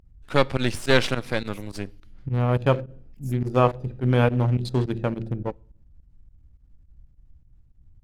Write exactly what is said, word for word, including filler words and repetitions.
körperlich sehr schnell Veränderungen sehen. Ja, ich habe, wie gesagt, ich bin mir halt noch nicht so sicher mit dem Bock.